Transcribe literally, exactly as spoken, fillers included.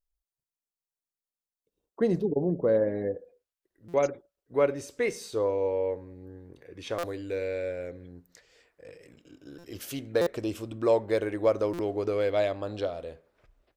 Quindi tu comunque guardi, guardi spesso, mh, diciamo, il, ehm, eh, il il feedback dei food blogger riguardo a un luogo dove vai a mangiare.